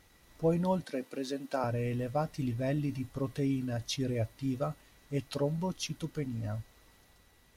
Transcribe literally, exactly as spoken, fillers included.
Può inoltre presentare elevati livelli di proteina C reattiva e trombocitopenia.